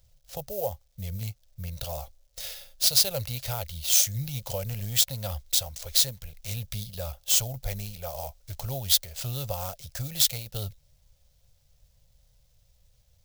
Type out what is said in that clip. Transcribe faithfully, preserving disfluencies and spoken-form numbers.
forbruger nemlig mindre. Så selvom de ikke har de synlige grønne løsninger, som for eksempel elbiler, solpaneler og økologiske fødevarer i køleskabet,